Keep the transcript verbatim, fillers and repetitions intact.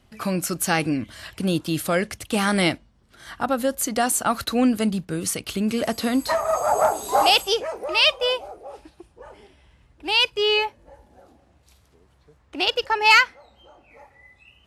Wirkung zu zeigen. Gneti folgt gerne. Aber wird sie das auch tun, wenn die böse Klingel ertönt? Gneti! Gneti! Gneti! Gneti, komm her!